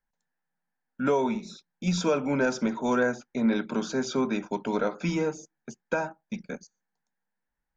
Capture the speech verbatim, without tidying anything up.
Louis hizo algunas mejoras en el proceso de fotografías estáticas.